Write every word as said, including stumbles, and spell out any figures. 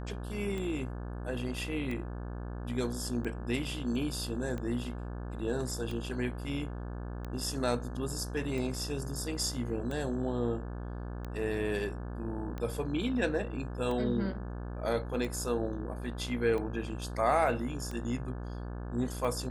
acho que a gente, digamos assim, desde início, né, desde criança, a gente é meio que ensinado duas experiências do sensível, né? Uma é do, da família, né? Então uhum. a conexão afetiva é onde a gente está ali inserido muito facilmente.